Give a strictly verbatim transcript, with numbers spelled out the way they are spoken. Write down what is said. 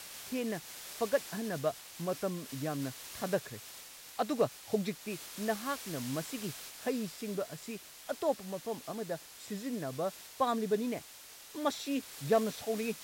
ꯍꯦꯟꯅ ꯐꯒꯠꯍꯟꯅꯕ ꯃꯇꯝ ꯌꯥꯝꯅ ꯊꯥꯗꯈ꯭ꯔꯦ, ꯑꯗꯨꯒ ꯍꯧꯖꯤꯛꯇꯤ ꯅꯍꯥꯛꯅ ꯃꯁꯤꯒꯤ ꯍꯩꯁꯤꯡꯕ ꯑꯁꯤ ꯑꯇꯣꯞꯄ ꯃꯐꯝ ꯑꯃꯗ ꯁꯤꯖꯤꯟꯅꯕ ꯄꯥꯝꯂꯤꯕꯅꯤꯅꯦ? ꯃꯁꯤ ꯌꯥꯝꯅ ꯁꯥꯎꯅꯤꯡꯉꯤ꯫